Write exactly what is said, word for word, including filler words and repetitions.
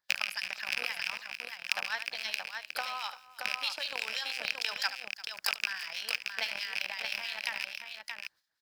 คำสั่งจากทางผู้ใหญ่เนาะทางผู้ใหญ่เนาะแต่ว่ายังไงแต่ว่าก็ก็พี่ช่วยดูเรื่องเกี่ยวกับเกี่ยวกับกฎหมายแรงงานใดๆให้แล้วกันให้แล้วกัน